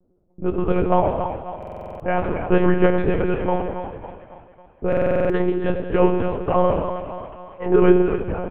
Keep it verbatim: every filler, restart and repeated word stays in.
This is a song that they rejected this moment. But he just chose this song.